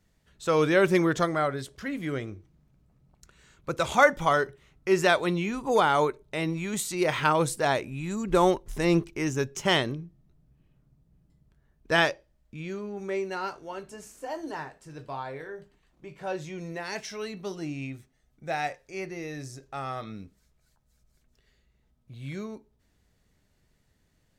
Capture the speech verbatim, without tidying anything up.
So the other thing we were talking about is previewing. But the hard part is that when you go out and you see a house that you don't think is a ten, that you may not want to send that to the buyer because you naturally believe that it is, um, you,